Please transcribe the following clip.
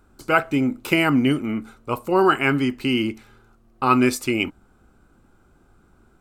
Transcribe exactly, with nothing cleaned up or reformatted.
expecting Cam Newton, the former M V P, on this team.